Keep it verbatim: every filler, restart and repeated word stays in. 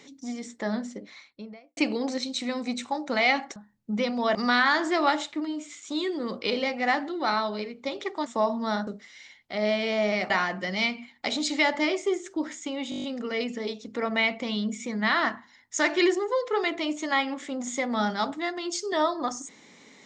de distância, em dez segundos a gente vê um vídeo completo, demora. Mas eu acho que o ensino, ele é gradual, ele tem que acontecer de forma é, dada, né? A gente vê até esses cursinhos de inglês aí que prometem ensinar, só que eles não vão prometer ensinar em um fim de semana. Obviamente não, nossos